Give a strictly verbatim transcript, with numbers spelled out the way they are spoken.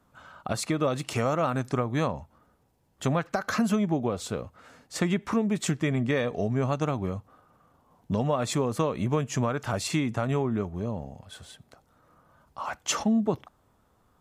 아쉽게도 아직 개화를 안 했더라고요. 정말 딱 한 송이 보고 왔어요. 색이 푸른빛을 띠는 게 오묘하더라고요. 너무 아쉬워서 이번 주말에 다시 다녀오려고요. 하셨습니다. 아, 청벚